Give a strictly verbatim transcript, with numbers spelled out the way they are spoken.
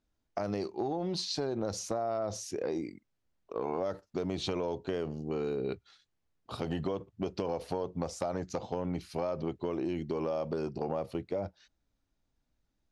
הנאום שנשא, רק למי שלא עוקב, חגיגות מטורפות, מסע ניצחון נפרד וכל עיר גדולה בדרום אפריקה,